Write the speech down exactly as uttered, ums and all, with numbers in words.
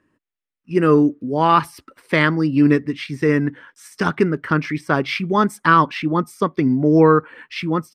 you know, WASP family unit that she's in, stuck in the countryside. She wants out. She wants something more. She wants